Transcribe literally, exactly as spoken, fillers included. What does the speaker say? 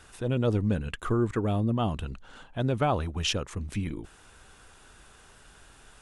In another minute curved around the mountain, and the valley was shut from view.